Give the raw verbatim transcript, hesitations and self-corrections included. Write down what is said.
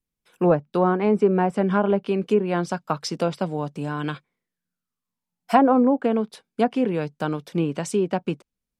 luettuaan ensimmäisen Harlekin kirjansa kaksitoistavuotiaana. Hän on lukenut ja kirjoittanut niitä siitä pitkään.